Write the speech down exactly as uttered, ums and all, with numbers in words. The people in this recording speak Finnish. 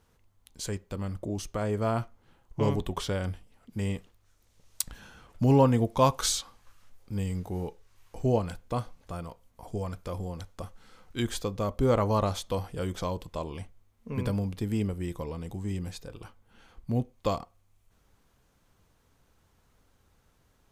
seitsemän, kuusi päivää luovutukseen, mm. niin mulla on niinku kaksi niinku huonetta, tai no huonetta ja huonetta, yksi tota, pyörävarasto ja yksi autotalli, mm. mitä mun piti viime viikolla niinku viimeistellä. Mutta